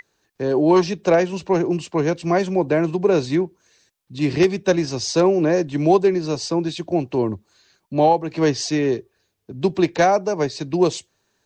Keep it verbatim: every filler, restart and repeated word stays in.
é, hoje traz uns, um dos projetos mais modernos do Brasil de revitalização, né, de modernização desse contorno. Uma obra que vai ser duplicada, vai ser duas